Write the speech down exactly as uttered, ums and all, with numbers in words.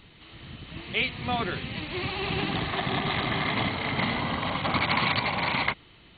Eight motors.